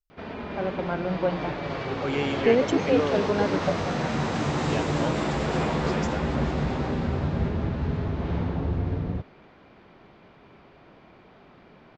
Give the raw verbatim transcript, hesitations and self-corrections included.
para tomarlo en cuenta. Oye, y de hecho sí he hecho algunas rutas. Ya, ¿no? Pues ahí está.